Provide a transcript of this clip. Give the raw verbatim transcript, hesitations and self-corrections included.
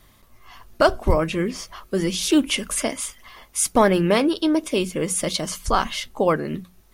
Buck Rogers was a huge success, spawning many imitators such as Flash Gordon.